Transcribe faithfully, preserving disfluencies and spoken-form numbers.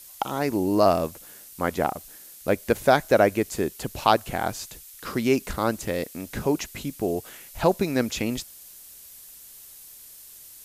I love my job. Like the fact that I get to, to podcast, create content, and coach people, helping them change